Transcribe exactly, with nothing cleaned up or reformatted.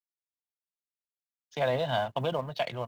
Xe đấy hả? Không biết đâu, nó chạy luôn.